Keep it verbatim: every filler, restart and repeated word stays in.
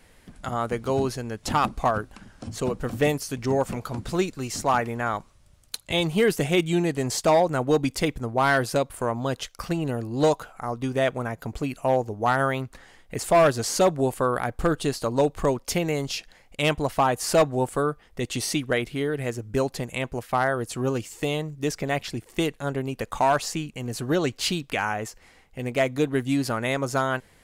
uh, that goes in the top part, so it prevents the drawer from completely sliding out. And here's the head unit installed. Now we'll be taping the wires up for a much cleaner look. I'll do that when I complete all the wiring. As far as a subwoofer, I purchased a Lowepro ten inch amplified subwoofer that you see right here. It has a built-in amplifier. It's really thin. This can actually fit underneath the car seat, and it's really cheap, guys. And it got good reviews on Amazon.